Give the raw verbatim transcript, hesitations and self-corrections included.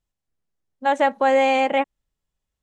No se puede